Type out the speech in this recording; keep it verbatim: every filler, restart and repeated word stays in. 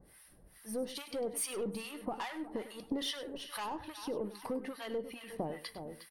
So steht der C O D vor allem für ethnische, sprachliche und kulturelle Vielfalt.